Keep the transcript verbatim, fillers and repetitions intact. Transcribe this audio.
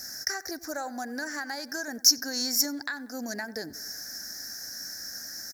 खाख्रिफोराव मोननो हानाय गोरोन्थि गैयैजों आं गोमोनांदों।